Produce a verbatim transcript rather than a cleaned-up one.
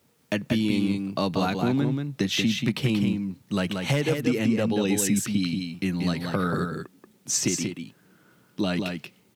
at being a black, a black woman, woman that she, she became, became like, like head, head of the N double A C P in like her city. Like, like